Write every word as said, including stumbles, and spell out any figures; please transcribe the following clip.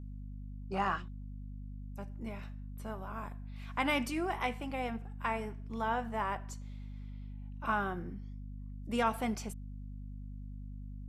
Yeah. Um, but yeah, it's a lot. And I do, I think I am, I love that, um, the authenticity